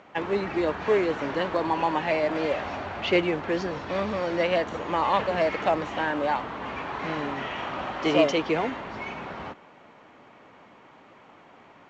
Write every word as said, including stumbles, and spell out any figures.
I really be a prison. That's where my mama had me at. She had you in prison? Mm-hmm. They had to, my uncle had to come and sign me out. Mm. Did so, he take you home?